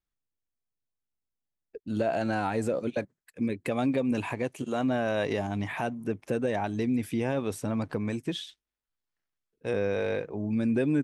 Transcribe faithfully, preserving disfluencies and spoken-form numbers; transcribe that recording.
لا انا عايز اقول لك، م- الكمانجة من الحاجات اللي انا يعني حد ابتدى يعلمني فيها بس انا ما كملتش. آه، ومن ضمن